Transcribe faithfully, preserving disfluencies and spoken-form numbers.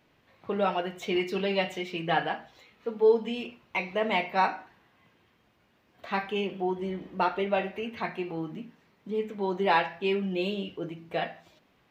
হলো আমাদের ছেড়ে চলে গেছে সেই দাদা। তো বৌদি একদম একা থাকে, বৌদির বাপের বাড়িতেই থাকে বৌদি, যেহেতু বৌদির আর কেউ নেই ওদিককার।